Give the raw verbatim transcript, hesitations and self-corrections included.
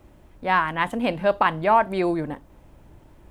อย่านะฉันเห็นเธอปั่นยอดวิวอยู่นะ